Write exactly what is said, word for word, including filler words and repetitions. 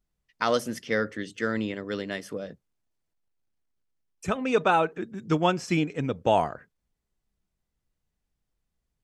Allison's character's journey in a really nice way. Tell me about the one scene in the bar.